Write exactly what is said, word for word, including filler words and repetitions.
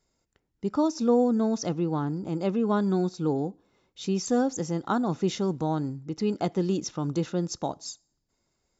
because Low knows everyone and everyone knows Low, she serves as an unofficial bond between athletes from different sports